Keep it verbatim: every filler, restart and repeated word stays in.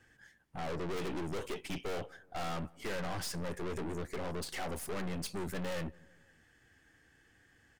uh, the way that we look at people um, here in Austin, right? The way that we look at all those Californians moving in.